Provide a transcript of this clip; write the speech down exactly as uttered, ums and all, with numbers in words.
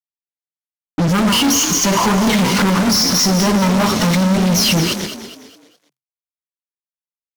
Vainquisse, Sacroville et Florence se donnent la mort par immolation.